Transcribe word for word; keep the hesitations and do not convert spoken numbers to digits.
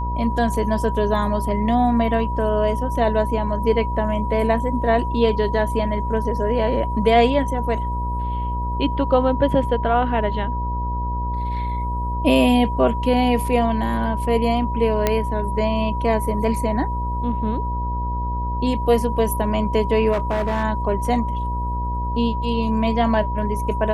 Entonces nosotros dábamos el número y todo eso, o sea, lo hacíamos directamente de la central y ellos ya hacían el proceso de ahí, de ahí hacia afuera. ¿Y tú cómo empezaste a trabajar allá? Eh, porque fui a una feria de empleo de esas de que hacen del SENA Ujú. y pues supuestamente yo iba para call center y, y me llamaron dizque para